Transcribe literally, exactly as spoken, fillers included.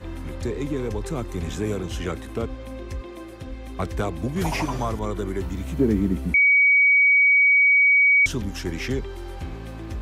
Ege ve Batı Akdeniz'de yarın sıcaklıklar, hatta bugün için Marmara'da bile bir iki derecelik asıl yükselişi